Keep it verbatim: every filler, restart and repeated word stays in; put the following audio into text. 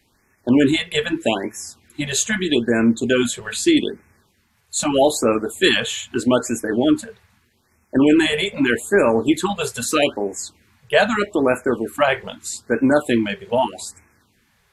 And when he had given thanks, he distributed them to those who were seated, so also the fish, as much as they wanted. And when they had eaten their fill, he told his disciples, "Gather up the leftover fragments, that nothing may be lost."